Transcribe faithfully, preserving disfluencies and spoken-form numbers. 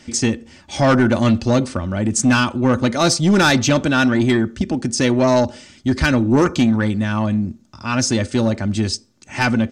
makes it harder to unplug from, right? It's not work. Like us, you and I jumping on right here, people could say, well, you're kind of working right now. And honestly, I feel like I'm just having a